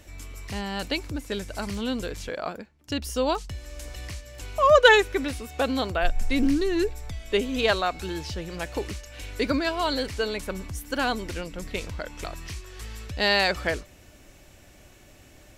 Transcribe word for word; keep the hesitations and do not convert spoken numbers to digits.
Eh, den kommer se lite annorlunda ut tror jag. Typ så. Åh, det här ska bli så spännande. Det är nu det hela blir så himla coolt. Vi kommer ju ha en liten liksom, strand runt omkring självklart. Eh, själv.